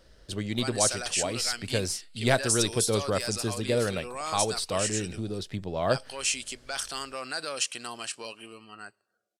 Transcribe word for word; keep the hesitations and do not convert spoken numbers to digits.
where you need to watch it twice because you have to really put those references together and like how it started and who those people are.